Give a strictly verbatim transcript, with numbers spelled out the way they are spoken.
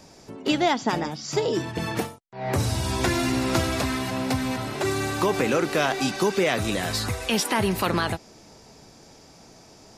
Ideas sanas, sí. COPE Lorca y COPE Águilas. Estar informado.